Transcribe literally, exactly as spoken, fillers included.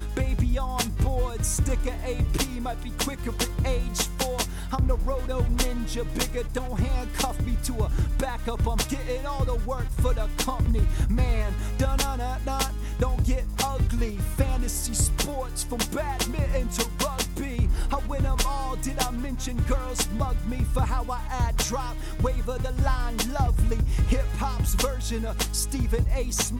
Baby on board, sticker A P might be quicker at age four. I'm the roto ninja, bigger, don't handcuff me to a backup. I'm getting all the work for the company. Man, dun-dun-dun-dun, don't get ugly. Fantasy sports from badminton to rugby, I win them all. Did I mention girls mug me for how I add drop? Waver the line, lovely. Hip-hop's version of Stephen A. Smith.